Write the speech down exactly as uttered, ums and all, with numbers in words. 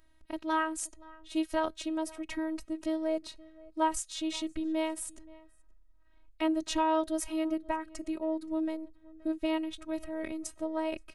At last, she felt she must return to the village, lest she should be missed. And the child was handed back to the old woman, who vanished with her into the lake.